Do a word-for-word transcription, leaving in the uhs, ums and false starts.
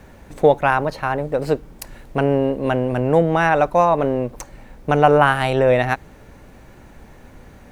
ฟัวกราเมื่อเช้านี้รู้สึกมันมันมันนุ่มมากแล้วก็มันมันละลายเลยนะฮะ